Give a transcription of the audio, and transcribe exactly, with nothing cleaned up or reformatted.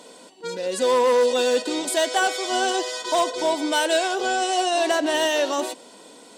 Mais au retour c'est affreux, aux pauvres malheureux la mer offre